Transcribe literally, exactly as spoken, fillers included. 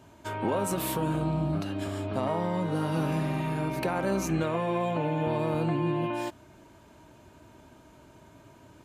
Was a friend, all I've got is no one.